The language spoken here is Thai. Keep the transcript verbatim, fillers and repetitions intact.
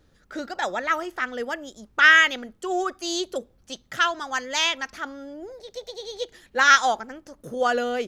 คือก็แบบว่าเล่าให้ฟังเลยว่านี่อีป้าเนี่ยมันจู้จี้จุกจิกเข้ามาวันแรกนะทำยิกยิกยิกยิกลาออกกันทั้งครัวเลย